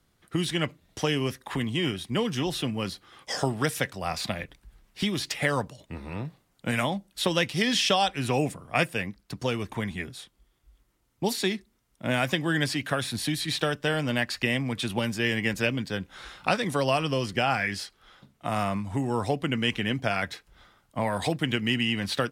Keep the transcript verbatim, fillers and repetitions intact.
Who's going to play with Quinn Hughes? Noah Juulsen was horrific last night. He was terrible. Mm-hmm. You know? So, like, his shot is over, I think, to play with Quinn Hughes. We'll see. I mean, I think we're going to see Carson Soucy start there in the next game, which is Wednesday against Edmonton. I think for a lot of those guys um, who were hoping to make an impact or hoping to maybe even start